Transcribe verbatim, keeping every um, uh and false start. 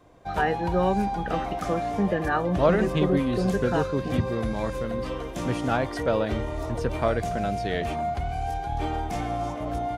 Reisesorgen und auch die Kosten der Modern Hebrew uses biblical Hebrew morphemes, Mishnaic spelling, and Sephardic pronunciation.